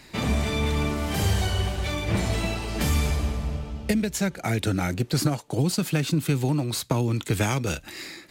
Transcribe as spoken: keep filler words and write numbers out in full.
Im Bezirk Altona gibt es noch große Flächen für Wohnungsbau und Gewerbe.